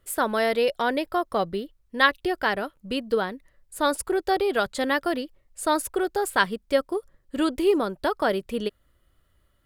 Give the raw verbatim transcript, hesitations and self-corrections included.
ସମୟରେ ଅନେକ କବି, ନାଟ୍ୟକାର, ବିଦ୍ୱାନ୍ ସଂସ୍କୃତରେ ରଚନା କରି ସଂସ୍କୃତ ସାହିତ୍ୟକୁ ଋଦ୍ଧିମନ୍ତ କରିଥିଲେ ।